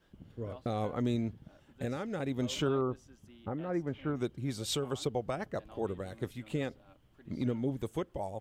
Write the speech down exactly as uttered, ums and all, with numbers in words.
Right. Uh, I mean, and I'm not even sure. I'm not even sure that he's a serviceable backup quarterback if you can't, you know, move the football